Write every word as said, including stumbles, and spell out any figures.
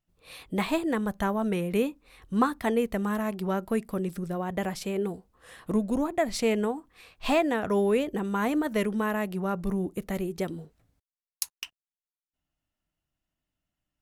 Na hena matawa merĩ makanĩte ma rangi wa ngoikoni thutha wa ndaraca ĩno. Rungu rwa ndaraca ĩno hena rũĩ na maĩ matheru ma rangi wa blue ĩtarĩ njamu.